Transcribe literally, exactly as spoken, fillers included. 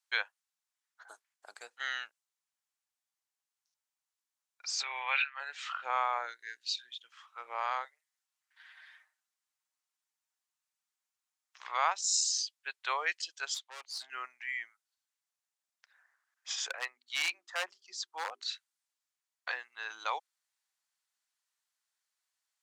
Ja. Danke. Hm. So, was ist meine Frage? Was will ich noch fragen? Was bedeutet das Wort Synonym? Ist es ein gegenteiliges Wort? Eine Laut